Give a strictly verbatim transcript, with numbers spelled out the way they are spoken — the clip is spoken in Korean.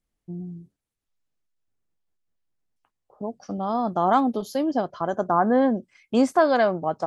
음, 그렇구나. 나랑도 쓰임새가 다르다. 나는 인스타그램은 맞아.